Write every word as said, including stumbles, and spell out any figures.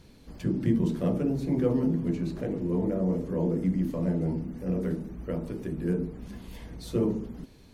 To people's confidence in government, which is kind of low now after all the E B five and, and other crap that they did. So